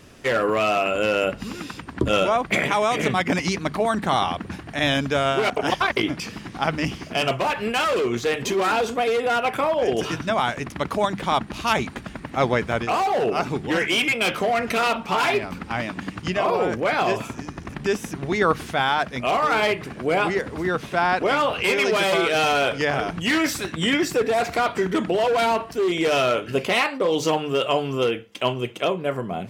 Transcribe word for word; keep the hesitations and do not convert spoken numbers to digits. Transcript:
Here, uh, uh, uh, well, how else am I going to eat my corn cob? And uh, well, right. I mean, and a button nose and two eyes made out of coal. It's, it's, no, I, it's my corn cob pipe. Oh wait, that is. Oh, oh you're eating a corn cob pipe? I am. I am. You know. Oh uh, well. This, This we are fat. And all right. Well, we are, we are fat. Well, anyway, uh, yeah. Use use the death copter to blow out the uh, the candles on the on the on the. Oh, never mind.